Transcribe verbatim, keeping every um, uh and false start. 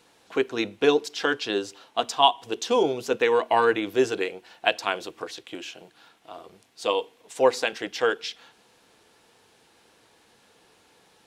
quickly built churches atop the tombs that they were already visiting at times of persecution. Um, so fourth century church